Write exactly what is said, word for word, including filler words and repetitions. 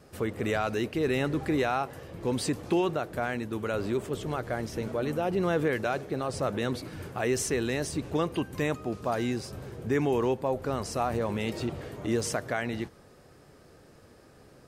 Foi criada aí querendo criar como se toda a carne do Brasil fosse uma carne sem qualidade, e não é verdade, porque nós sabemos a excelência e quanto tempo o país demorou para alcançar realmente essa carne de